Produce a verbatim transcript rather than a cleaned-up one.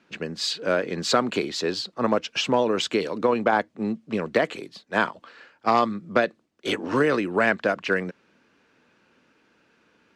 Uh, in some cases on a much smaller scale, going back, you know, decades now. Um, but it really ramped up during the